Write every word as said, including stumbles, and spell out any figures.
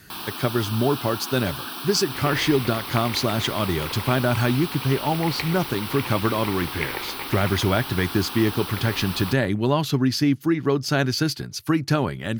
that covers more parts than ever. Visit carshield.com slash audio to find out how you can pay almost nothing for covered auto repairs. Drivers who activate this vehicle protection today will also receive free roadside assistance, free towing, and